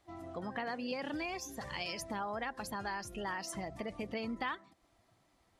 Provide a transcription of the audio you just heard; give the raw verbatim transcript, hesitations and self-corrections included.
Como cada viernes, a esta hora, pasadas las trece treinta,